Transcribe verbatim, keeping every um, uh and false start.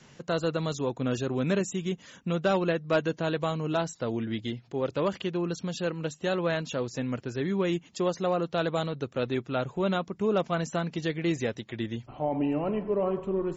تازه دمه ځواکونه ژر ونه رسیږي نو دا ولایت به د طالبانو لاس ته ولویږي. په ورته وخت کې د ولسمشر مرستیال ویان شاه حسین مرتضوي وایي چې وسلوالو طالبانو د پردیو په لارښوونه په ټول افغانستان کې جګړې زیاتې کړې دي. حامیان گروه تروریستی